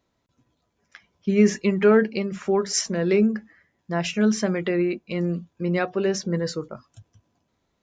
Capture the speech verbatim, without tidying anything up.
He is interred in Fort Snelling National Cemetery in Minneapolis, Minnesota.